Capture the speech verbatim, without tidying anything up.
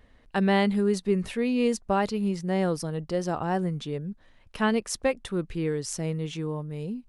A man who has been three years biting his nails on a desert island gym can't expect to appear as sane as you or me.